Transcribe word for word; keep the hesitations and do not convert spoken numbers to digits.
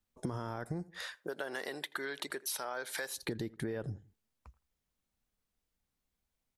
Kopenhagen wird eine endgültige Zahl festgelegt werden.